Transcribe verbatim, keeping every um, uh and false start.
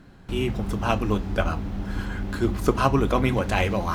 ที่ผมสุภาพบุรุษแต่แบบคือสุภาพบุรุษก็มีหัวใจเปล่าวะ